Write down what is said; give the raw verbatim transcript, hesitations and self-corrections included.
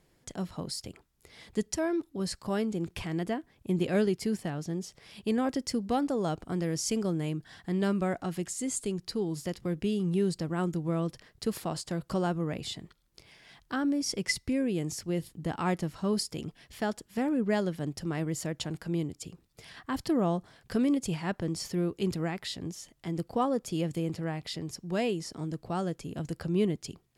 of hosting. The term was coined in Canada in the early two thousands in order to bundle up under a single name a number of existing tools that were being used around the world to foster collaboration. Ami's experience with the art of hosting felt very relevant to my research on community. After all, community happens through interactions, and the quality of the interactions weighs on the quality of the community.